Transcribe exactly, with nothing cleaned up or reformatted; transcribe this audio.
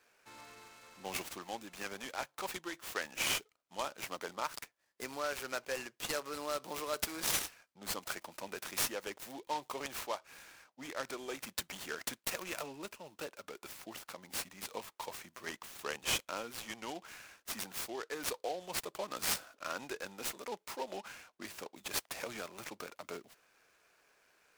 Bonjour tout le monde et bienvenue à Coffee Break French. Moi, je m'appelle Marc. Et moi, je m'appelle Pierre-Benoît. Bonjour à tous. Nous sommes très contents d'être ici avec vous encore une fois. We are delighted to be here to tell you a little bit about the forthcoming series of Coffee Break French. As you know, season four is almost upon us, and in this little promo, we thought we'd just tell you a little bit about